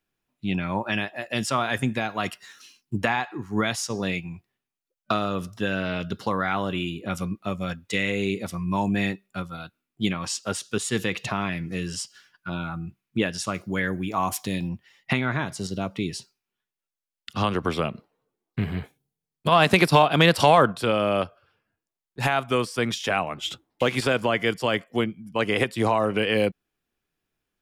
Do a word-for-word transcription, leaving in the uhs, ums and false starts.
you know? And, I- and so I think that like that wrestling of the, the plurality of a, of a day, of a moment, of a, you know, a, a specific time is, um, yeah, just like where we often hang our hats as adoptees. one hundred percent. Mm-hmm. Well, I think it's hard. I mean, it's hard to have those things challenged. Like you said, like it's like when like it hits you hard. It